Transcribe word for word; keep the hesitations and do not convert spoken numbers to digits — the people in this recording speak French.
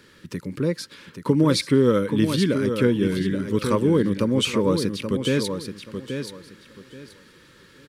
complexe. Comment est-ce que euh, les villes que, accueillent, les villes accueillent vos travaux, et notamment sur euh, cette hypothèse, cette hypothèse